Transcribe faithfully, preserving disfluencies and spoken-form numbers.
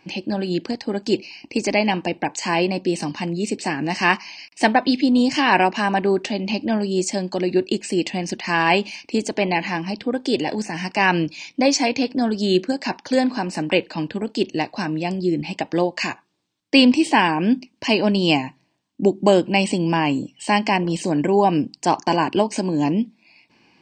เทคโนโลยีเพื่อธุรกิจที่จะได้นำไปปรับใช้ในปีสองพันยี่สิบสามนะคะสำหรับ อี พี นี้ค่ะเราพามาดูเทรนด์เทคโนโลยีเชิงกลยุทธ์อีกสี่เทรนด์สุดท้ายที่จะเป็นแนวทางให้ธุรกิจและอุตสาหกรรมได้ใช้เทคโนโลยีเพื่อขับเคลื่อนความสำเร็จของธุรกิจและความยั่งยืนให้กับโลกค่ะธีมที่สาม Pioneer บุกเบิกในสิ่งใหม่สร้างการมีส่วนร่วมเจาะตลาดโลกเสมือน